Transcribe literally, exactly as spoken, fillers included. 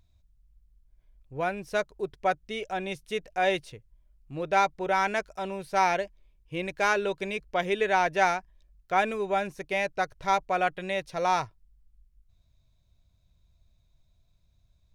वंशक उत्पत्ति अनिश्चित अछि, मुदा पुराणक अनुसार हिनका लोकनिक पहिल राजा कण्व वंशकेँ तख्ता पलटने छलाह।